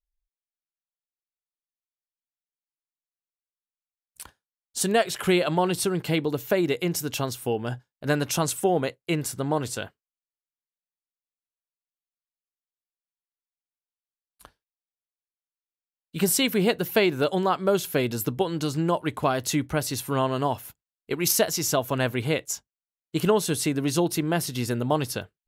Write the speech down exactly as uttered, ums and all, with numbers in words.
So next, create a monitor and cable the fader into the transformer, and then the transformer into the monitor. You can see if we hit the fader that unlike most faders, the button does not require two presses for on and off. It resets itself on every hit. You can also see the resulting messages in the monitor.